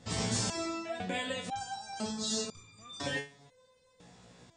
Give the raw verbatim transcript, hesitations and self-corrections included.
e belle facce.